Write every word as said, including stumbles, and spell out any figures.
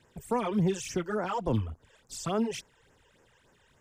from his Sugar album, Sun